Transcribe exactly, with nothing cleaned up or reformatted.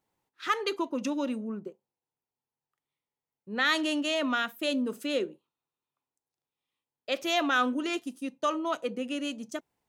hande koko jogori wulde nange nge ma feeñ no feewi ete ma nguleki ki tolno e degereji cap